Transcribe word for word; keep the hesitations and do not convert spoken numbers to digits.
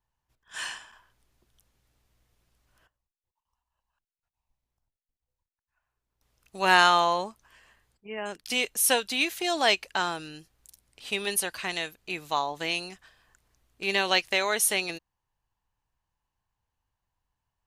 Well, yeah. Do you, so do you feel like um humans are kind of evolving? You know, like they always saying in